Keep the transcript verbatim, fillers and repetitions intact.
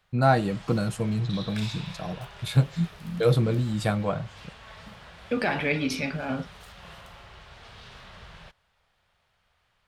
那也不能说明什么东西，你知道吧？就是没有什么利益相关。就感觉以前可能